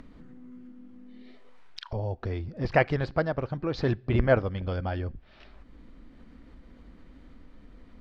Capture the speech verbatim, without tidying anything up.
Ok. Es que aquí en España, por ejemplo, es el primer domingo de mayo.